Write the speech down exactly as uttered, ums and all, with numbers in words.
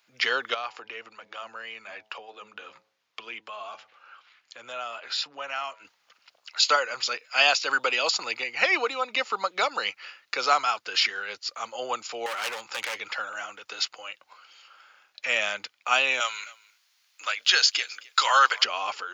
Jared Goff or David Montgomery, and I told him to bleep off. And then I went out and started. I was like, I asked everybody else in the gang, hey, what do you want to get for Montgomery? Because I'm out this year. It's I'm oh and four. I don't think I can turn around at this point. And I am like just getting garbage offers.